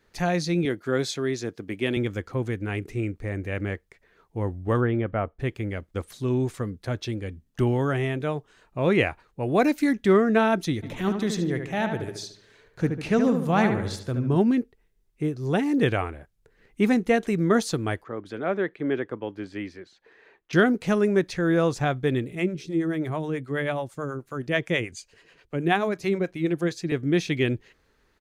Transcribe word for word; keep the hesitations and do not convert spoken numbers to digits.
Prioritizing your groceries at the beginning of the COVID nineteen pandemic or worrying about picking up the flu from touching a door handle? Oh, yeah. Well, what if your doorknobs or your counters in your cabinets could kill a virus the moment it landed on it? Even deadly MRSA microbes and other communicable diseases. Germ-killing materials have been an engineering holy grail for, for decades. But now a team at the University of Michigan